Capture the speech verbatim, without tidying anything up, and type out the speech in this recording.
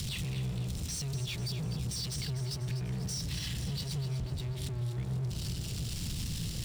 signatures or it's just colors and patterns. I just wanted to do for